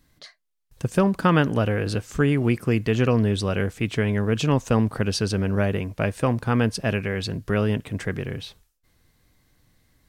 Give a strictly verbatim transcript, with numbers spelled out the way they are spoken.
The Film Comment Letter is a free weekly digital newsletter featuring original film criticism and writing by Film Comment's editors and brilliant contributors.